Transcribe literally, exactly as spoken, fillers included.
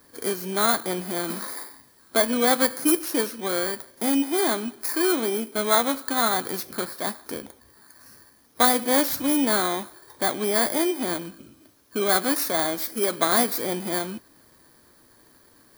is not in him. But whoever keeps his word, in him truly the love of God is perfected. By this we know that we are in him. Whoever says he abides in him